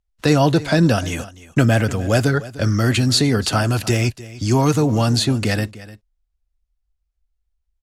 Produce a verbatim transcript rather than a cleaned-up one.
They all depend on you. No matter the weather, emergency, or time of day, you're the ones who get it